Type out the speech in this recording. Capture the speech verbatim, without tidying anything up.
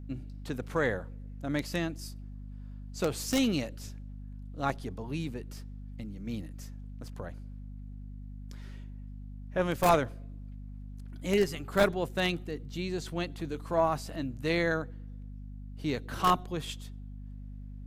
to the prayer. That makes sense? So sing it like you believe it and you mean it. Let's pray. Heavenly Father, it is incredible to think that Jesus went to the cross and there he accomplished